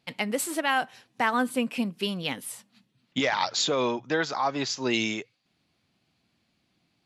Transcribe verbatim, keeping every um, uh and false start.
And, and this is about balancing convenience. Yeah. So there's obviously